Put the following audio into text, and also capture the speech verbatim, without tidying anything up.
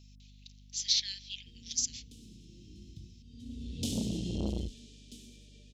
США фильм ужасов.